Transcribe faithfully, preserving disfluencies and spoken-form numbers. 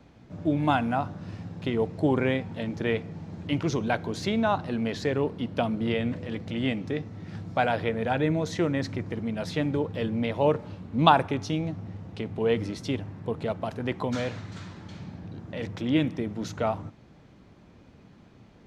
humana que ocurre entre incluso la cocina, el mesero y también el cliente para generar emociones que termina siendo el mejor marketing que puede existir, porque aparte de comer, el cliente busca